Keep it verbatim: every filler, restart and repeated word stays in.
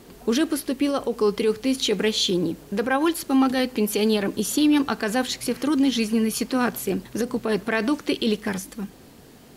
Уже поступило около трех тысяч обращений. Добровольцы помогают пенсионерам и семьям, оказавшихся в трудной жизненной ситуации, закупают продукты и лекарства.